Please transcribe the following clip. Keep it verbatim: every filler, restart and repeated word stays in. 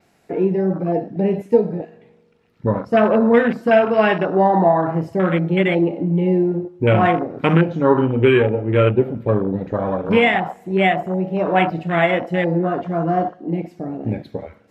either, but, but it's still good. Right. So, and we're so glad that Walmart has started getting new yeah. flavors. I mentioned earlier in the video that we got a different flavor we're going to try later. Yes, yes, and we can't wait to try it too. We might try that next Friday. Next Friday.